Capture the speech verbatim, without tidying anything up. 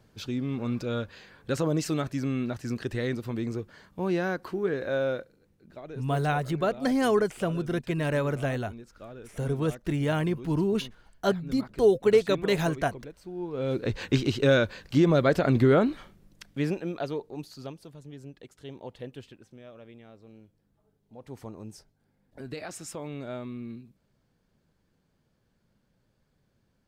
geschrieben und äh, das aber nicht so nach diesem nach diesen Kriterien so von wegen so, oh ja, cool. Äh, मला अजिबात नाही आवडत समुद्र किनाऱ्यावर जायला. सर्व स्त्रिया आणि पुरुष अगदी तोकडे कपडे घालतात. Ich ich äh, gehe mal weiter an Gören. Wir sind im, also um es zusammenzufassen, wir sind extrem authentisch. Das ist mehr oder weniger so ein Motto von uns. Der erste Song ähm